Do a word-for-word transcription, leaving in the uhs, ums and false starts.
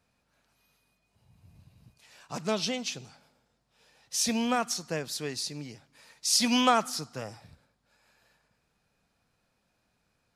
Одна женщина, семнадцатая в своей семье, семнадцатая,